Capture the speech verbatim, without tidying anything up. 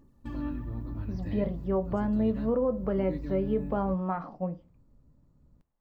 Сбер, ебаный в рот, блядь, заебал нахуй.